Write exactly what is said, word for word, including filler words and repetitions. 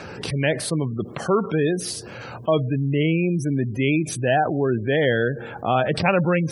connect some of the purpose of the names and the dates that were there. Uh, it kind of brings